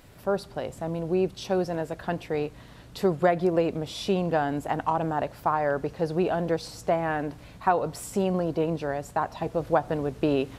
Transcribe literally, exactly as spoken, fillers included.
first place. I mean, we've chosen as a country to regulate machine guns and automatic fire because we understand how obscenely dangerous that type of weapon would be.